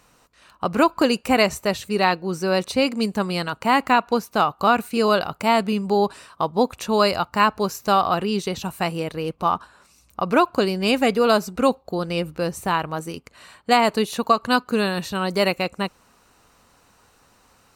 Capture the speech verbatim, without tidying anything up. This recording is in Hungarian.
A brokkoli keresztes virágú zöldség, mint amilyen a kelkáposzta, a karfiol, a kelbimbó, a bokcsoly, a káposzta, a rizs és a fehérrépa. A brokkoli név egy olasz broccó névből származik. Lehet, hogy sokaknak, különösen a gyerekeknek